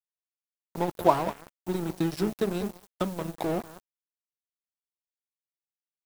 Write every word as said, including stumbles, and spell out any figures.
amb el qual limita juntament amb Mancor